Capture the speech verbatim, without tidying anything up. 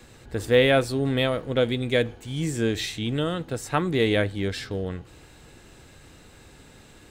Das wäre ja so mehr oder weniger diese Schiene. Das haben wir ja hier schon.